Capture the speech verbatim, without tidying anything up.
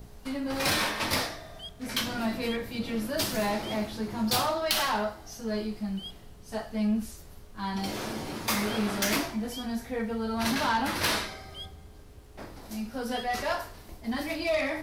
And this is one of my favorite features. This rack actually comes all the way out so that you can set things on it really easily. This one is curved a little on the bottom. And you close that back up. And under here,